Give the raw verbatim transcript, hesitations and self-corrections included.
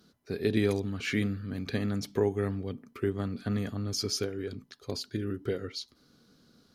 The ideal machine maintenance program would prevent any unnecessary and costly repairs.